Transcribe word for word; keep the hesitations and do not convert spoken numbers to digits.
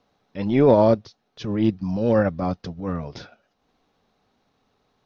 And you ought to read more about the world.